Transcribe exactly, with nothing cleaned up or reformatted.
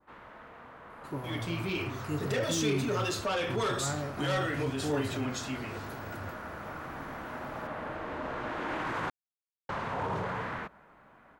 your T V. To demonstrate to you how this product works, we are going to remove this forty-two inch T V.